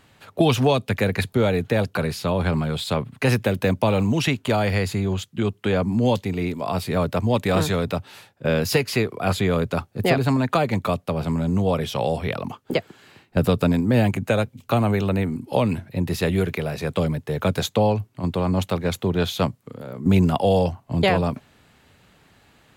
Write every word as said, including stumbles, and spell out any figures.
Kuusi vuotta kerkesi pyörii telkkarissa ohjelma, jossa käsiteltiin paljon musiikkiaiheisia juttuja, muotiliasioita, muotiasioita, mm. seksiasioita. Että se oli semmoinen kaiken kattava semmoinen nuoriso-ohjelma. Ja, ja tota, niin meidänkin täällä kanavilla niin on entisiä jyrkiläisiä toimittajia. Kate Stoll on tuolla Nostalgia-studiossa, Minna O on ja. tuolla